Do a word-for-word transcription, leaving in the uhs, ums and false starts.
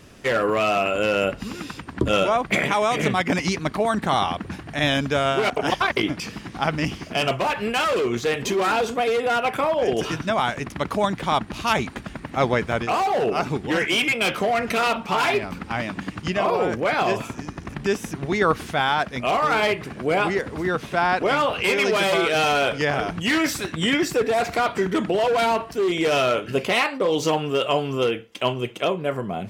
Here, uh, uh, uh, well, how else am I going to eat my corn cob? And uh, well, right. I mean, and a button nose and two eyes made out of coal. It's, it's, no, I, it's my corn cob pipe. Oh wait, that is. Oh, oh you're eating a corn cob pipe? I am. I am. You know. Oh uh, well. This, This we are fat. And all right. Well, we are, we are fat. Well, anyway, uh, yeah. Use use the Deathcopter to blow out the uh, the candles on the on the on the. Oh, never mind.